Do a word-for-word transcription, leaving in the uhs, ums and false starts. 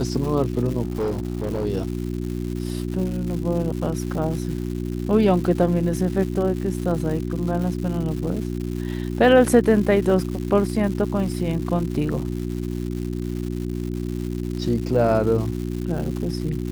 estornudar, pero no puedo toda la vida. Pero no puedo rascarse. Uy, aunque también ese efecto de que estás ahí con ganas, pero no puedes. Pero el setenta y dos por ciento coinciden contigo. Sí, claro. Claro que sí.